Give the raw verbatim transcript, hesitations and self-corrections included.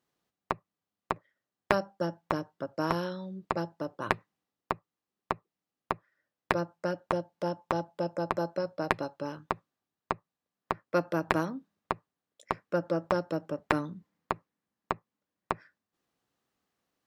Ba ba ba ba ba ba ba ba. Ba ba ba ba ba ba ba ba ba ba ba ba. Ba ba ba. Ba ba ba ba ba ba.